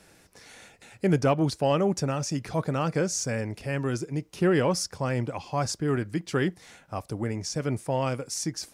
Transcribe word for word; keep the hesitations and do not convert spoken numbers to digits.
In the doubles final, Thanasi Kokkinakis and Canberra's Nick Kyrgios claimed a high-spirited victory after winning seven five, six